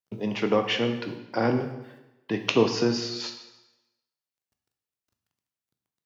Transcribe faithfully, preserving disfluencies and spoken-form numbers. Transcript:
Introduction to Anne de Closets.